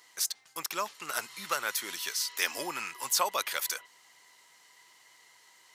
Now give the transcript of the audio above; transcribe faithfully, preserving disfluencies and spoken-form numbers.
und glaubten an Übernatürliches, Dämonen und Zauberkräfte.